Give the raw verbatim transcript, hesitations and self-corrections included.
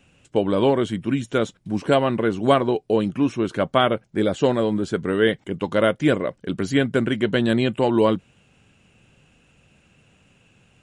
Pobladores y turistas buscaban resguardo o incluso escapar de la zona donde se prevé que tocará tierra. El presidente Enrique Peña Nieto habló al